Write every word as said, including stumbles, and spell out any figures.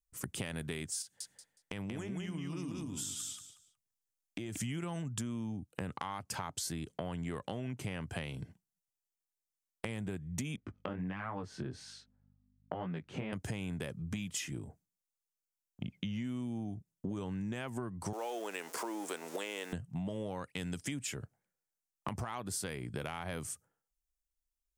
for candidates. And when, and when you, you lose, if you don't do an autopsy on your own campaign and a deep analysis on the campaign that beat you, you will never grow and improve and win more in the future. I'm proud to say that I have